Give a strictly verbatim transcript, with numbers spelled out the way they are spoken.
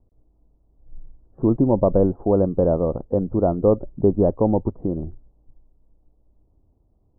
Su último papel fue el emperador en Turandot de Giacomo Puccini.